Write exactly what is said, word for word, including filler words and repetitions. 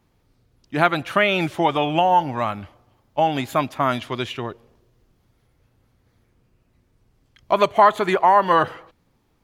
You haven't trained for the long run, only sometimes for the short. Other parts of the armor